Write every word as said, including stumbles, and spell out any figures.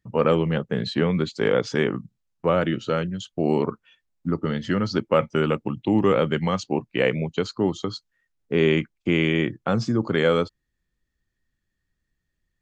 parado mi atención desde hace varios años por lo que mencionas de parte de la cultura, además porque hay muchas cosas eh, que han sido creadas